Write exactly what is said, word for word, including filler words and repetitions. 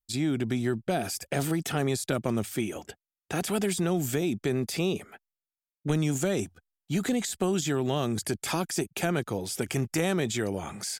you to be your best every time you step on the field. That's why there's no vape in Team. When you vape, you can expose your lungs to toxic chemicals that can damage your lungs.